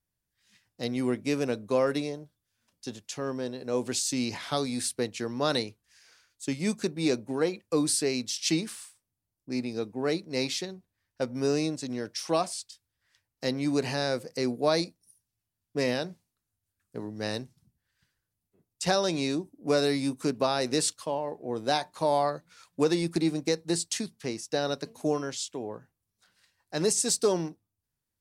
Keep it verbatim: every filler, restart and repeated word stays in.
and you were given a guardian to determine and oversee how you spent your money. So you could be a great Osage chief, leading a great nation, have millions in your trust, and you would have a white man, there were men, telling you whether you could buy this car or that car, whether you could even get this toothpaste down at the corner store. And this system